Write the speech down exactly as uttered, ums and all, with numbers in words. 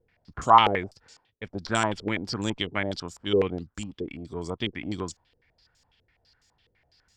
surprised if the Giants went into Lincoln Financial Field and beat the Eagles. I think the Eagles